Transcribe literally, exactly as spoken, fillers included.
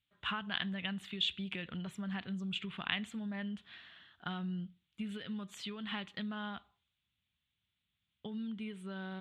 Partner einem da ganz viel spiegelt und dass man halt in so einem Stufe eins Moment ähm, diese Emotion halt immer um diese